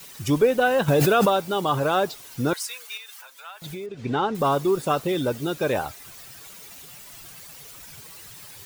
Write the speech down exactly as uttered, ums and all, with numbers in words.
જુબેદાએ હૈદરાબાદના મહારાજ નરસિંહગીર ધનરાજગીર જ્ઞાન બહાદુર સાથે લગ્ન કર્યા.